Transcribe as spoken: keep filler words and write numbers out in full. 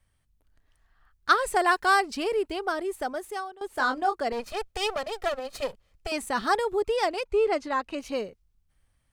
આ સલાહકાર જે રીતે મારી સમસ્યાઓનો સામનો કરે છે તે મને ગમે છે. તે સહાનુભૂતિ અને ધીરજ રાખે છે.